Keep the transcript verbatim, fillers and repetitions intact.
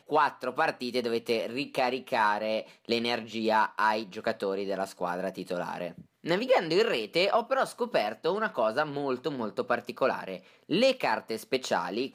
quattro partite dovete ricaricare l'energia ai giocatori della squadra titolare. Navigando in rete ho però scoperto una cosa molto molto particolare. Le carte speciali,